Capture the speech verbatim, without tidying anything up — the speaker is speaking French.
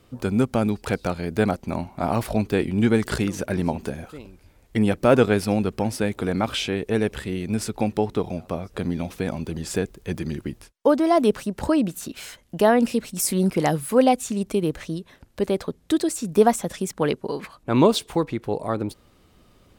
de ne pas nous préparer dès maintenant à affronter une nouvelle crise alimentaire. Il n'y a pas de raison de penser que les marchés et les prix ne se comporteront pas comme ils l'ont fait en deux mille sept et deux mille huit. Au-delà des prix prohibitifs, Garen Kripke souligne que la volatilité des prix peut être tout aussi dévastatrice pour les pauvres. Now, most poor people are them-